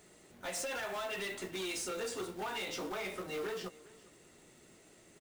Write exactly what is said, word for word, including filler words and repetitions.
I said I wanted it to be, so this was one inch away from the original.